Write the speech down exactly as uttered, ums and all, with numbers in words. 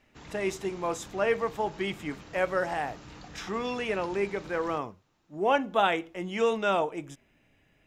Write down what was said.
tasting, most flavorful beef you've ever had. Truly in a league of their own. One bite and you'll know exactly.